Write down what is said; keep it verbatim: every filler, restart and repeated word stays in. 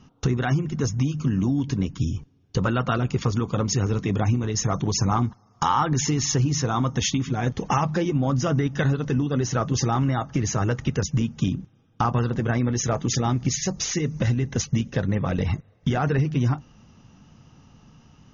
तो इब्राहिम की तस्दीक लूत ने की। जब अल्लाह ताला के फजलो करम से हजरत इब्राहिम अलैहिस्सलातु वस्सलाम आग से सही सलामत तशरीफ लाए तो आपका ये मौजज़ा देखकर हजरत लूत अलैहिस्सलातु वस्सलाम ने आपकी रिसालत की तस्दीक की। आप हजरत इब्राहिम अलैहिस्सलातु वस्सलाम की सबसे पहले तस्दीक करने वाले हैं। याद रहे कि यहाँ